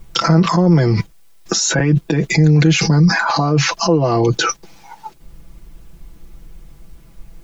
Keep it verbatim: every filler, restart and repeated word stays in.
"An omen," said the Englishman half aloud.